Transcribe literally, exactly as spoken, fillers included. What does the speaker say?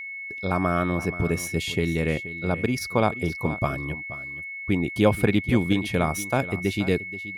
la mano se potesse scegliere la briscola e il compagno. Quindi chi offre di più vince l'asta e decide